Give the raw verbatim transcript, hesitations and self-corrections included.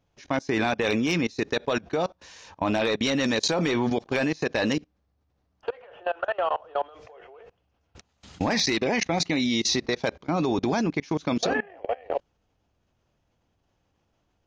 Je pense que c'est l'an dernier, mais c'était pas le cas. On aurait bien aimé ça, mais vous vous reprenez cette année. Tu sais que finalement, ils n'ont même pas joué. Oui, c'est vrai. Je pense qu'ils s'étaient fait prendre aux douanes ou quelque chose comme ça. Oui, oui.